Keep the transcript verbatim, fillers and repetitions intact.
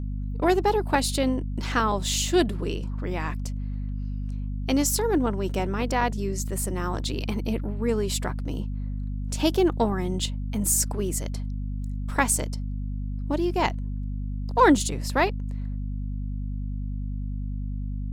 Or the better question, how should we react? In his sermon one weekend, my dad used this analogy, and it really struck me. Take an orange and squeeze it. Press it. What do you get? Orange juice, right?